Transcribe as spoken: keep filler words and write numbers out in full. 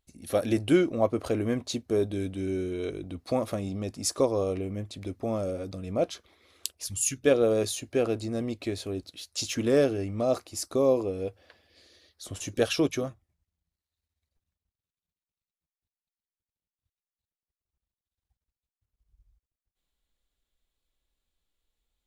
Enfin, les deux ont à peu près le même type de, de, de points. Enfin, ils mettent, ils scorent euh, le même type de points euh, dans les matchs. Ils sont super, euh, super dynamiques sur les t- titulaires. Ils marquent, ils scorent. Euh, ils sont super chauds, tu vois.